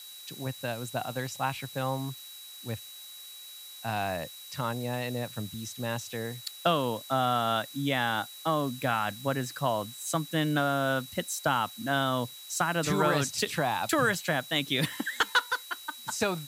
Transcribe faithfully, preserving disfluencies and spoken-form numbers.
with the, it was the other slasher film with uh, Tanya in it from Beastmaster. Oh, uh, yeah. Oh, God. What is it called? Something, uh, Pit Stop. No. Side of the Tourist road. Tourist Trap. Tourist Trap. Thank you. So